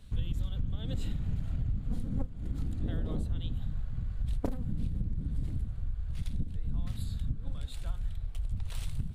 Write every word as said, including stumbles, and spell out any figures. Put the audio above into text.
Bees on at the moment. Paradise honey. Beehives almost done.